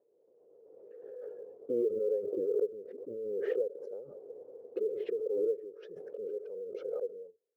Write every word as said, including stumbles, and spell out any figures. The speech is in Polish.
I jednoręki zapewni w imieniu ślepca pięścią pogroził wszystkim rzeczonym przechodniom.